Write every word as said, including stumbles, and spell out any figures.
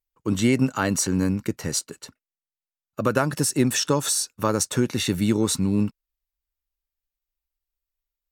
und jeden Einzelnen getestet. Aber dank des Impfstoffs war das tödliche Virus nun